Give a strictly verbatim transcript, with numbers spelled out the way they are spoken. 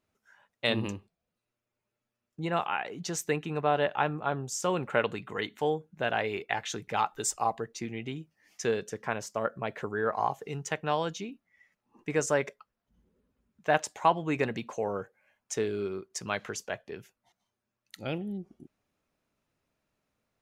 And mm-hmm. you know, I just thinking about it, I'm I'm so incredibly grateful that I actually got this opportunity to to kind of start my career off in technology, because like that's probably going to be core to to my perspective. I mean,